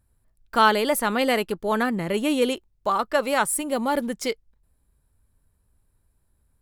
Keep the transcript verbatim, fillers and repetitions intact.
காலைல சமையலறைக்கு போனா நெறைய எலி, பாக்கவே அசிங்கமா இருந்துச்சு.